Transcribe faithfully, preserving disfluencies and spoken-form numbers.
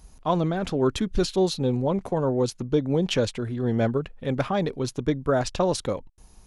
On the mantel were two pistols, and in one corner was the big Winchester he remembered, and behind it was the big brass telescope.